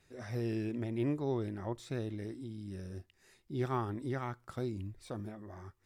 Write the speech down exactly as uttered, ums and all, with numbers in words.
havde man indgået en aftale i øh, Iran-Irak-krigen, som var